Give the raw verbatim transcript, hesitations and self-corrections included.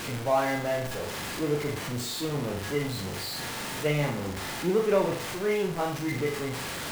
environmental, you look at consumer, business, family. You look at over three hundred different